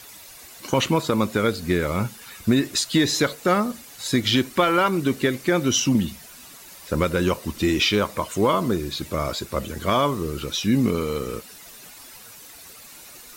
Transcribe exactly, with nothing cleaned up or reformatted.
Franchement, ça m'intéresse guère. Hein. Mais ce qui est certain, c'est que j'ai pas l'âme de quelqu'un de soumis. Ça m'a d'ailleurs coûté cher parfois, mais c'est pas, c'est pas bien grave, j'assume. Euh...